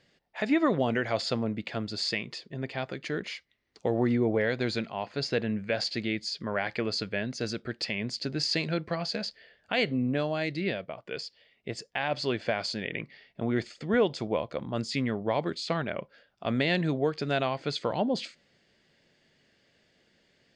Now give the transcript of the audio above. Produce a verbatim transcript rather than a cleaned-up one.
Have you ever wondered how someone becomes a saint in the Catholic Church? Or were you aware there's an office that investigates miraculous events as it pertains to this sainthood process? I had no idea about this. It's absolutely fascinating, and we are thrilled to welcome Monsignor Robert Sarno, a man who worked in that office for almost